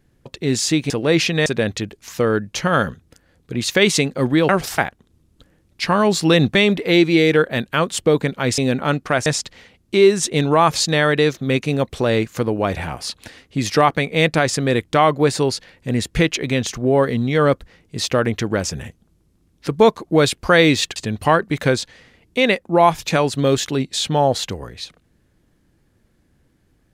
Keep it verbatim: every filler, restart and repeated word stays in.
is seeking isolation in unprecedented third term, but he's facing a real threat. Charles Lindbergh, famed aviator and outspoken icing an unprecedented, is, in Roth's narrative, making a play for the White House. He's dropping anti-Semitic dog whistles, and his pitch against war in Europe is starting to resonate. The book was praised in part because in it, Roth tells mostly small stories.